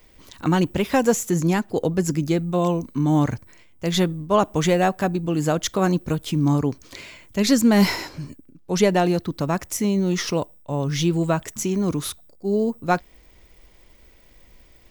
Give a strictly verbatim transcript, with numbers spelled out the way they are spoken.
a mali prechádzať cez nejakú obec, kde bol mor. Takže bola požiadavka, aby boli zaočkovaní proti moru. Takže sme požiadali o túto vakcínu, išlo o živú vakcínu, ruskú vakcínu.